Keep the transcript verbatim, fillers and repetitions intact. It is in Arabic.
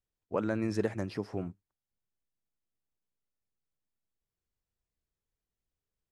ولا ننزل احنا نشوفهم؟